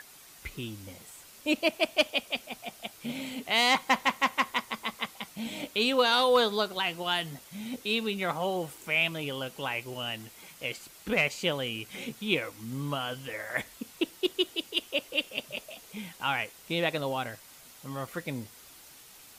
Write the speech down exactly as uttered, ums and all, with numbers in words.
penis. You always look like one. Even your whole family look like one. Especially your mother. Alright, get me back in the water. I'm gonna freaking